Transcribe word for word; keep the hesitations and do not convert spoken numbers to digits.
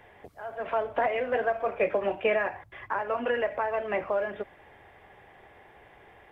Hace falta él, ¿verdad? Porque como quiera, al hombre le pagan mejor en su...